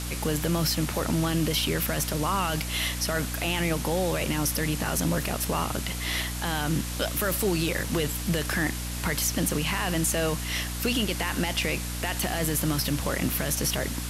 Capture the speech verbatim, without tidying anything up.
It was the most important one this year for us to log. So our annual goal right now is thirty thousand workouts logged um, for a full year with the current participants that we have. And so if we can get that metric, that to us is the most important for us to start